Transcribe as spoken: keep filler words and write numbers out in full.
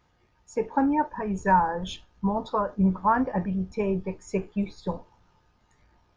Ses premiers paysages montrent une grande habileté d'exécution.